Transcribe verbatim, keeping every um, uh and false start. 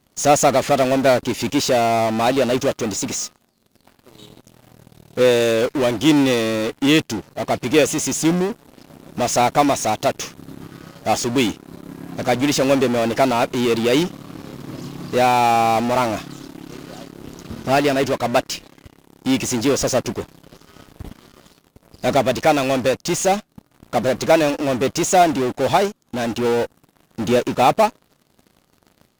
Sasa akafuata ng'ombe akifikisha mahali anaitwa twenty-six. Eh, wengine yetu akapigia sisi simu masaa kama saa tatu asubuhi. Akajulisha ng'ombe imeonekana area hii ya Murang'a. Mahali anaitwa Kabati. Hii kisinjio sasa tuko. Akapatikana ng'ombe tisa, kapatikana ng'ombe tisa ndio uko hai na ndio ndio iko hapa.